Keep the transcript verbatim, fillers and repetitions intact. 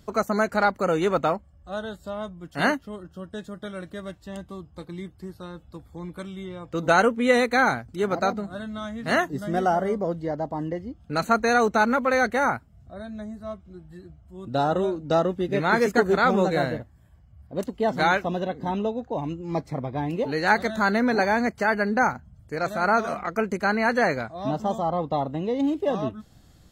तो का समय खराब करो, ये बताओ। अरे साहब छो, छोटे छोटे लड़के बच्चे हैं तो तकलीफ थी साहब, तो फोन कर लिए आप। तो दारू पिए है क्या, ये बता तू। अरे नहीं है, स्मेल आ रही बहुत ज्यादा पांडे जी। नशा तेरा उतारना पड़ेगा क्या? अरे नहीं साहब, दारू दारू पी के दिमाग इसका खराब हो गया है। अबे तू क्या समझ, समझ रखा हम लोगों को, हम मच्छर भगाएंगे, ले जाके थाने में लगाएंगे चार डंडा, तेरा सारा अकल ठिकाने आ जाएगा। नशा सारा उतार देंगे यहीं पे अभी।